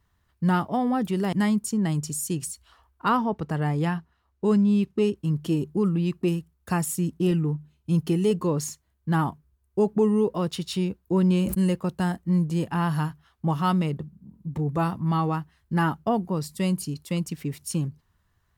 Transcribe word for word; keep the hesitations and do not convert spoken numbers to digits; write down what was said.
N'ọnwa Julaị nineteen ninety-six, a họpụtara ya onye ikpe nke Ụlọikpe Kasị Elu nke Lagos n'okpuru ọchịchị onye nlekọta ndị agha Mohammed Buba Marwa na Ọgọst twenty, twenty fifteen.